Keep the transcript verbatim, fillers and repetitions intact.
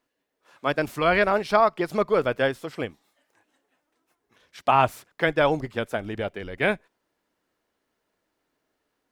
Wenn ich den Florian anschaue, geht es mir gut, weil der ist so schlimm. Spaß, könnte ja umgekehrt sein, liebe Adele, gell?